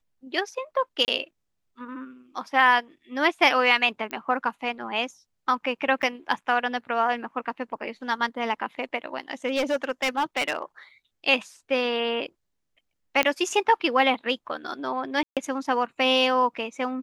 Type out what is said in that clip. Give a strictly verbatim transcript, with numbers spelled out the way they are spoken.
Yo siento que, mm, o sea, no es el- obviamente el mejor café, no es, aunque creo que hasta ahora no he probado el mejor café porque yo soy un amante de la café, pero bueno, ese ya es otro tema, pero este, pero sí siento que igual es rico, ¿no? No, no es que sea un sabor feo, que sea un